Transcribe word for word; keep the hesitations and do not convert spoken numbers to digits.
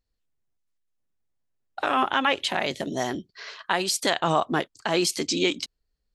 Oh, I might try them then. I used to, oh, my, I used to do